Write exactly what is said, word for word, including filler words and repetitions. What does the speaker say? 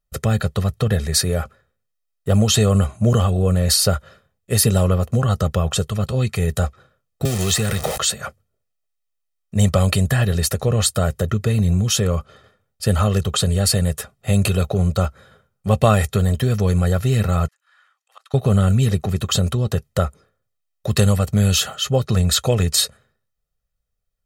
että paikat ovat todellisia ja museon murhahuoneessa esillä olevat murhatapaukset ovat oikeita, kuuluisia rikoksia. Niinpä onkin tähdellistä korostaa, että Dubainin museo, sen hallituksen jäsenet, henkilökunta, vapaaehtoinen työvoima ja vieraat ovat kokonaan mielikuvituksen tuotetta, kuten ovat myös Swatlings College,